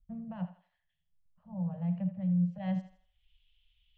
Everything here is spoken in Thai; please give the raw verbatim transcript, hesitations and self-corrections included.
มันแบบโห like a princess